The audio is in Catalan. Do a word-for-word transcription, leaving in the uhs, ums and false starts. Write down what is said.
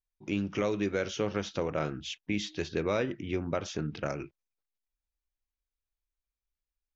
inclou diversos restaurants, pistes de ball i un bar central.